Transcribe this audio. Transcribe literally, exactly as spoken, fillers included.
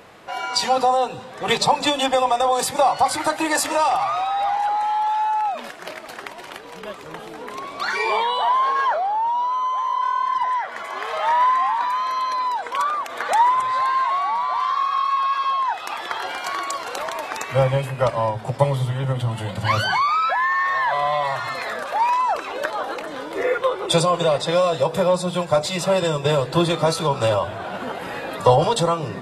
지금부터는 우리 정지훈 일병을 만나보겠습니다. 박수 부탁드리겠습니다. 네, 안녕하십니까. 어, 국방부 소속 일병 정주입니다. 반갑습니다. 아... 죄송합니다. 제가 옆에 가서 좀 같이 서야 되는데요. 도저히 갈 수가 없네요. 너무 저랑